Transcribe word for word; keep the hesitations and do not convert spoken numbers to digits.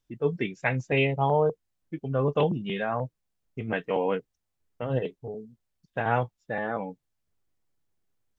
chỉ tốn tiền xăng xe thôi, chứ cũng đâu có tốn gì nhiều đâu. Nhưng mà trời ơi, nói thiệt luôn. Sao sao?